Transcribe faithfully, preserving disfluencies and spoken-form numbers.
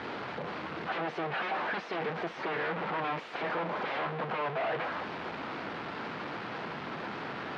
I was in hot pursuit of the scooter when I circled down the boulevard.